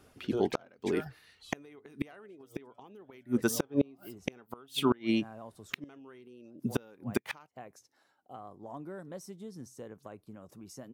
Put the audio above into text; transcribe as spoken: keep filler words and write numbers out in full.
people died, I believe. Sure. And they, the irony was they were on their way to the seventieth anniversary commemorating the, the context. Uh, longer messages instead of like, you know, three sentences.